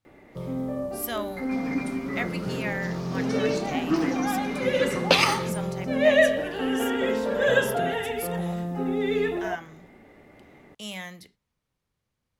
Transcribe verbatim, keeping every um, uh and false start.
So every year on Earth Day, I also do some type of activities with students in school. Um, and